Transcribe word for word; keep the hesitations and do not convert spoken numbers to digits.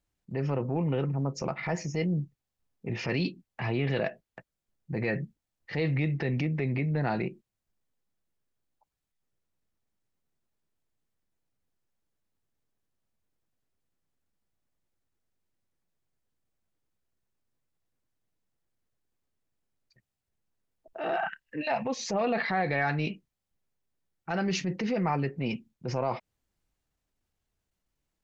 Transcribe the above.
ليفربول من غير محمد صلاح حاسس ان الفريق هيغرق بجد. خايف جدا جدا جدا عليه. آه لا بص هقول لك حاجه يعني، انا مش متفق مع الاثنين بصراحه.